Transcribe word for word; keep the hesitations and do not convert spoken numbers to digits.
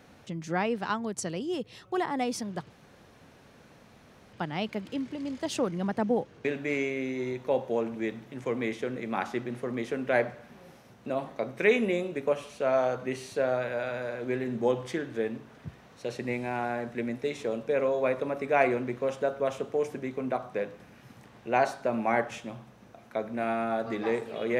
drive angot sa layi, wala anay isang dak panay kag implementasyon nga matabo. Will be coupled with information, a massive information drive, no, kag training, because uh, this uh, will involve children sa sining uh, implementation, pero why ito matigayon because that was supposed to be conducted last uh, March, no, kag na delay. Oh, yeah.